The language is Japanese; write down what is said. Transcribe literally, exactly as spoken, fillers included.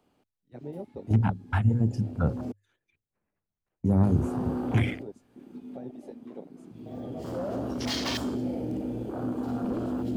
やめようと思いや、あれはちょっと、やばいですね。そうです。対比線理論です。